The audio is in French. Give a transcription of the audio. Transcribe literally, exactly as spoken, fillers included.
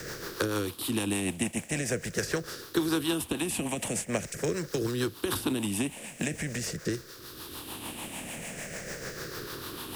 euh, qu'il allait détecter les applications que vous aviez installées sur votre smartphone pour mieux personnaliser les publicités